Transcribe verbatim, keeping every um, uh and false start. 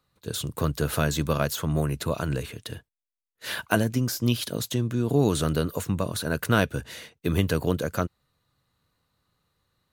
dessen Konterfei sie bereits vom Monitor anlächelte. Allerdings nicht aus dem Büro, sondern offenbar aus einer Kneipe. Im Hintergrund erkannte